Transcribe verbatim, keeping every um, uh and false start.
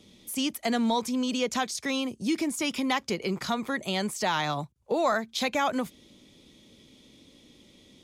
seats, and a multimedia touchscreen, you can stay connected in comfort and style. Or check out an